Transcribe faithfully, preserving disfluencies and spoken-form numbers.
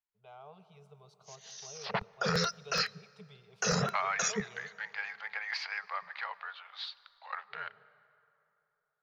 Now he's the most clutch player in the planet. He doesn't need to be. If he uh, he's, he's, been getting, he's been getting saved by Mikal Bridges quite a bit.